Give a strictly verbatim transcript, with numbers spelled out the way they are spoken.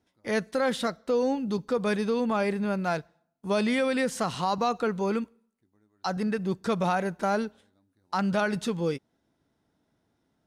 എത്ര ശക്തവും ദുഃഖഭരിതവുമായിരുന്നു എന്നാൽ വലിയ വലിയ സഹാബാക്കൾ പോലും അതിൻ്റെ ദുഃഖഭാരത്താൽ അന്താളിച്ചു പോയി.